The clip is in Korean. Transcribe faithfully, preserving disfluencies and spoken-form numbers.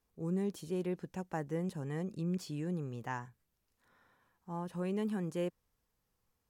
오늘 디제이를 부탁받은 저는 임지윤입니다. 어, 저희는 현재